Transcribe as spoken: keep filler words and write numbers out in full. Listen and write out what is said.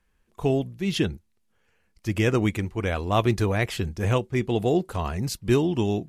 called Vision. Together we can put our love into action to help people of all kinds build or